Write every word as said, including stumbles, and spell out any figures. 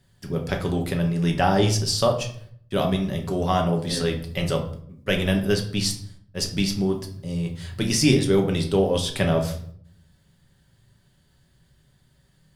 where Piccolo kind of nearly dies as such. Do you know what I mean? And Gohan obviously yeah. ends up bringing into this beast, this beast mode. Uh, but you see it as well when his daughter's kind of